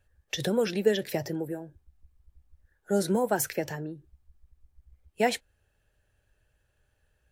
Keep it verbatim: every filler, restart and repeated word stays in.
Czy to możliwe, że kwiaty mówią? Rozmowa z kwiatami. Jaś